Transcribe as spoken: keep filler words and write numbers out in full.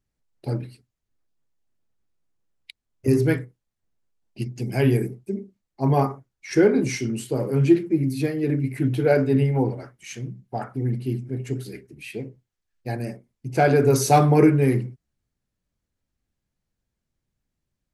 Tabii ki. Gezmek gittim, her yere gittim. Ama şöyle düşün Mustafa, öncelikle gideceğin yeri bir kültürel deneyim olarak düşün. Farklı bir ülkeye gitmek çok zevkli bir şey. Yani İtalya'da San Marino'ya